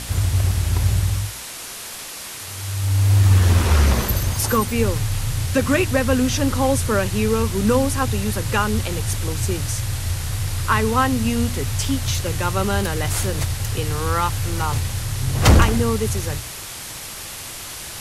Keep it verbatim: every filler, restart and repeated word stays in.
Scorpio, the Great Revolution calls for a hero who knows how to use a gun and explosives. I want you to teach the government a lesson in rough love. I know this is a